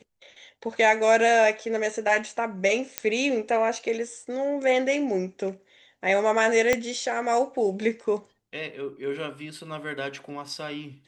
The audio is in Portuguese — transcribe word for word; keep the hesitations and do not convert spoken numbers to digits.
Porque agora aqui na minha cidade está bem frio, então acho que eles não vendem muito. Aí é uma maneira de chamar o público. É, eu, eu já vi isso na verdade com açaí.